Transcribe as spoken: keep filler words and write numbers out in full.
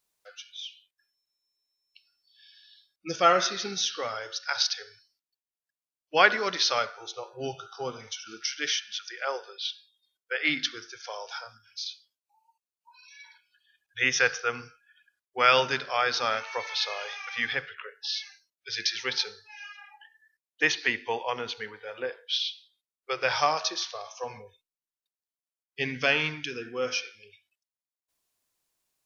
And the Pharisees and the scribes asked him, "Why do your disciples not walk according to the traditions of the elders, but eat with defiled hands?" And he said to them, "Well did Isaiah prophesy of you hypocrites, as it is written, 'This people honours me with their lips, but their heart is far from me. In vain do they worship me,